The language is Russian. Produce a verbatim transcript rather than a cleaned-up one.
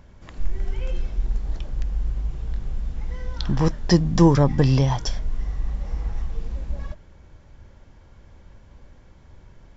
Вот ты дура, блядь.